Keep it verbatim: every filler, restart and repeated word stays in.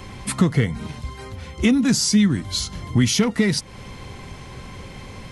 Cooking. In this series, we showcase